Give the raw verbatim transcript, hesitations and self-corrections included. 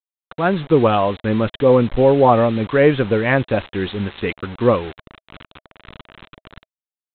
cleansed the wells, they must go and pour water on the graves of their ancestors in the sacred grove.